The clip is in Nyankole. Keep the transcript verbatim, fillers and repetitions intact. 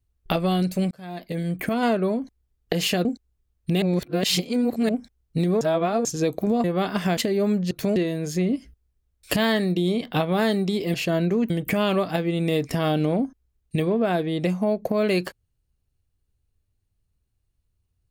Abantu nka emitwaro eshatu nibo babaasize kuba aha y'omugyenzi kandi abandi eshanduki emitwaro abiri n'etaano nibo babiireho kwoleka